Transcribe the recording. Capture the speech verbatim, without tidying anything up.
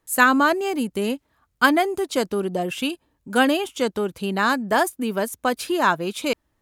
સામાન્ય રીતે, અનંત ચતુર્દશી ગણેશ ચતુર્થીના દસ દિવસ પછી આવે છે.